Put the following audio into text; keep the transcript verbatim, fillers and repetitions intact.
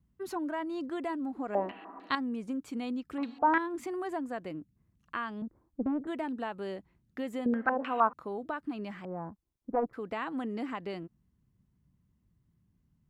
ओंखाम संग्रानि गोदान महरा आं मिजिंथिनायनिख्रुइ बांसिन मोजां जादों। आं बे गोदानब्लाबो गोजोन बारहावाखौ बाख्नायनो हाया, जायखौ दा मोननो हादों।